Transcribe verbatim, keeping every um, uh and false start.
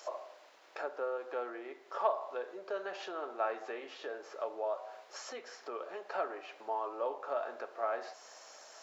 category called the Internationalizations Award seeks to encourage more local enterprise